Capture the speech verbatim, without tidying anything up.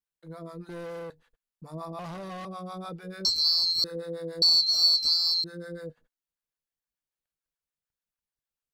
Gande Mahabe